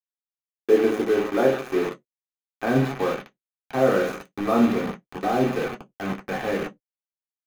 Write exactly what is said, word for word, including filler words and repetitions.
Elizabeth Leipzig, Antwerp, Paris, London, Leiden, and The Hague.